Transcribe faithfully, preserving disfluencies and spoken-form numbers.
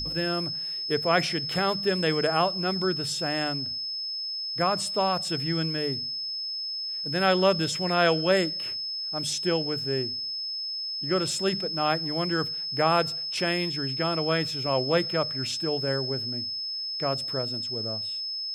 of them. If I should count them, they would outnumber the sand. God's thoughts of you and me. And then I love this. When I awake, I'm still with thee. You go to sleep at night and you wonder if God's changed or He's gone away. He says, I'll wake up, you're still there with me. God's presence with us.